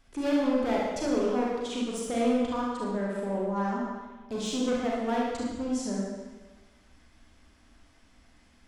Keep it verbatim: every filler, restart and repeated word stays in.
feeling that Tilly hoped she would stay and talk to her for a while, and she would have liked to please her.